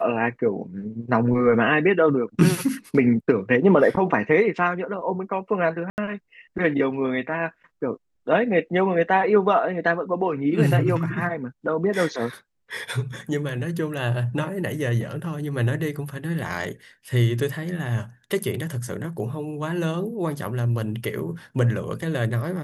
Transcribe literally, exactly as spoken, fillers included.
là kiểu lòng người mà ai biết đâu được chứ. Mình tưởng thế nhưng mà lại không phải thế thì sao nhỡ đâu ông mới có phương án thứ hai. Bây giờ nhiều người người ta kiểu đấy, người nhiều người, người ta yêu vợ người ta vẫn có bồ nhí, người ta yêu cả hai mà đâu biết đâu sợ. Nhưng mà nói chung là nói nãy giờ giỡn thôi, nhưng mà nói đi cũng phải nói lại. Thì tôi thấy là cái chuyện đó thật sự nó cũng không quá lớn, quan trọng là mình kiểu mình lựa cái lời nói mà